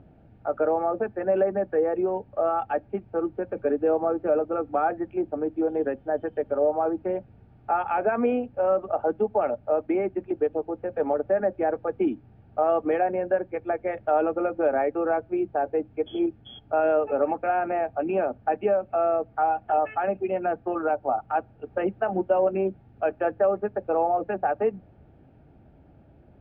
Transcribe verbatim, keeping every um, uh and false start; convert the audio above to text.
કરવામાં આવશે. તેને લઈને તૈયારીઓ આજથી જ શરૂ છે તે કરી દેવામાં આવી છે. અલગ અલગ બાર જેટલી સમિતિઓની રચના છે તે કરવામાં આવી છે. આગામી હજુ પણ બે જેટલી બેઠકો છે તે મળશે ને ત્યાર પછી મેળાની અંદર કેટલાક અલગ અલગ રાઇડો રાખવી, સાથે જ કેટલી રમકડા અને અન્ય ખાદ્ય ખાણીપીણીના સ્ટોલ રાખવા આ સહિતના મુદ્દાઓની ચર્ચાઓ છે તે કરવામાં આવશે. સાથે જ